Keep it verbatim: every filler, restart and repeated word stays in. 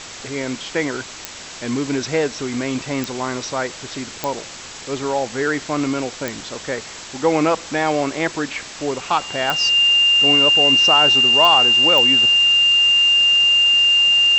hand stinger and moving his head so he maintains a line of sight to see the puddle. Those are all very fundamental things. Okay, we're going up now on amperage for the hot pass, going up on size of the rod as well. Use a